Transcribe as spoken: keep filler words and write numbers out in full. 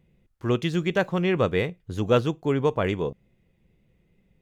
প্ৰতিযোগিতাখনিৰ বাবে যোগাযোগ কৰিব পাৰিব